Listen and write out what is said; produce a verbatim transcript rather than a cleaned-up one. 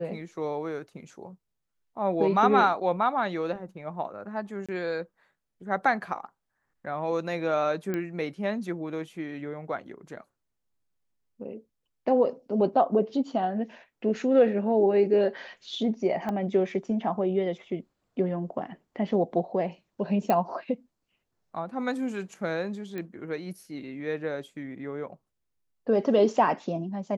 听说，我有听说。哦，我妈妈，我妈妈游的还挺好的，她就是就是还办卡，然后那个就是每天几乎都去游泳馆游这样。对，但我我到我之前读书的时候，我有一个师姐，他们就是经常会约着去游泳馆，但是我不会，我很想会。啊，他们就是纯就是比如说一起约着去游泳。对，特别是夏天，你看夏